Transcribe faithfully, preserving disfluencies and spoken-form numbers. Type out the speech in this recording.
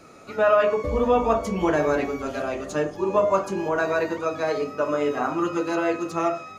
यिमा रहेको पूर्व पश्चिम मोडा गरेको जग्गा रहेको छ। पूर्व पश्चिम मोडा गरेको जग्गा एकदमै राम्रो जग्गा रहेको छ।